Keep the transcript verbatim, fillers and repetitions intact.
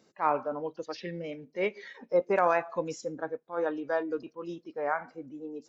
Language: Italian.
scaldano molto facilmente, eh, però ecco, mi sembra che poi a livello di politica e anche di